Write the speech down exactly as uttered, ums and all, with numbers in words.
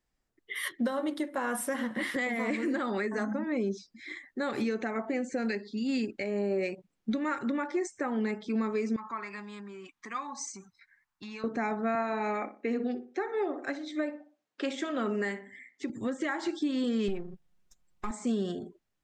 Dorme que passa, o É, famoso não, ditado. exatamente. Não, e eu tava pensando aqui é, de uma, de uma questão, né, que uma vez uma colega minha me trouxe e eu tava perguntando, a gente vai questionando, né? Tipo, você acha que, assim,